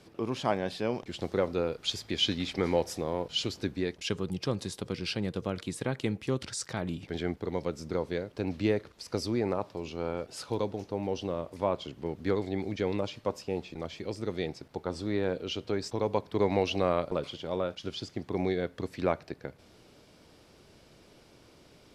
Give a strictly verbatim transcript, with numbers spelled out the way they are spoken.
ruszania się. Już naprawdę przyspieszyliśmy mocno. Szósty bieg. Przewodniczący Stowarzyszenia do Walki z Rakiem Piotr Skali. Będziemy promować zdrowie. Ten bieg wskazuje na to, że z chorobą tą można walczyć, bo biorą w nim udział nasi pacjenci, nasi ozdrowieńcy. Pokazuje, że to jest choroba, którą można leczyć, ale przede wszystkim promuje profilaktykę.